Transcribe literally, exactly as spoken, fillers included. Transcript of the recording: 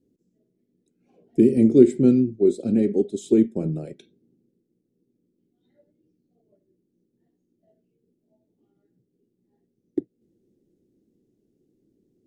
The Englishman was unable to sleep one night.